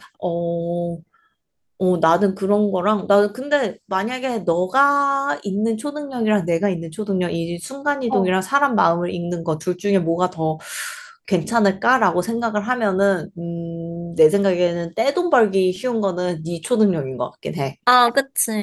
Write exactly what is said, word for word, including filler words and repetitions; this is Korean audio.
어, 어, 나는 그런 거랑, 나는 근데 만약에 너가 있는 초능력이랑 내가 있는 초능력, 이 어, 순간이동이랑 사람 마음을 읽는 거 둘 중에 뭐가 더 괜찮을까라고 생각을 하면은, 음, 내 생각에는 떼돈 벌기 쉬운 거는 네 초능력인 것 같긴 해. 아, 그치.